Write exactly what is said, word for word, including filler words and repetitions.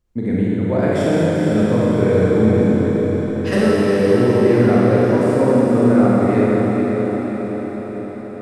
جميل. هو اكشن في نطاق آه، كوميدي. حلو. آه، هو بيعمل عمليات خاصة ومن ضمن العمليات دي